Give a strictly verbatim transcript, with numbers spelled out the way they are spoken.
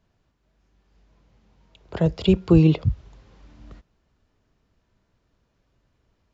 протри пыль